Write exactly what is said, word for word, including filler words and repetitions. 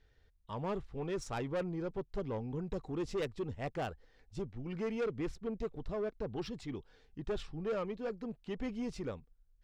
আমার ফোনে সাইবার নিরাপত্তা লঙ্ঘনটা করেছে একজন হ্যাকার, যে বুলগেরিয়ার বেসমেন্টে কোথাও একটা বসেছিল। এটা শুনে আমি তো একদম কেঁপে গিয়েছিলাম।